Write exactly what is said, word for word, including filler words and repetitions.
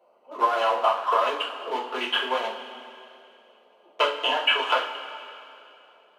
rail upgrade will be to win. But in actual fact,